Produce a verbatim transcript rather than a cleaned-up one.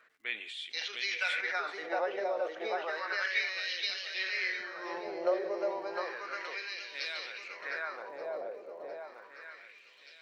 Benissimo. E tutti i trafficanti mi facevano la schifo non potevo vedere.